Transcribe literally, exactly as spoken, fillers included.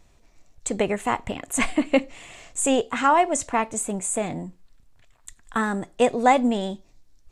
to bigger fat pants. See, how I was practicing sin, um, it led me